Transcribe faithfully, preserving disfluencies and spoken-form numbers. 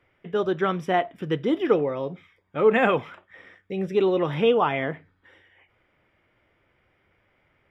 to build a drum set for the digital world, oh no, things get a little haywire.